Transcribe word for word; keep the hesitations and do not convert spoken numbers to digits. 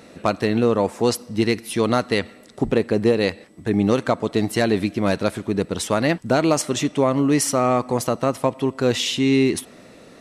partenerilor au fost direcționate cu precădere pe minori ca potențiale victime ale traficului de persoane, dar la sfârșitul anului s-a constatat faptul că și